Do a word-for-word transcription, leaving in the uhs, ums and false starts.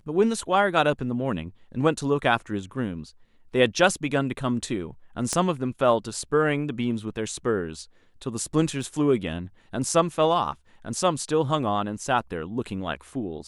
But when the squire got up in the morning, and went to look after his grooms, they had just begun to come to, and some of them fell to spurring the beams with their spurs, till the splinters flew again, and some fell off, and some still hung on and sat there looking like fools.